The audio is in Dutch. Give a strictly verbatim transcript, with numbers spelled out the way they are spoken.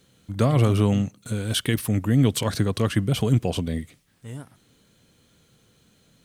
Daar zou zo'n uh, Escape from Gringotts-achtige attractie best wel in passen, denk ik. Ja.